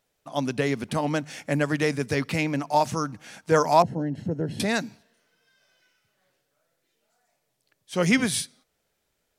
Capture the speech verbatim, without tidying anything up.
on the Day of Atonement and every day that they came and offered their offerings for their sin. So he was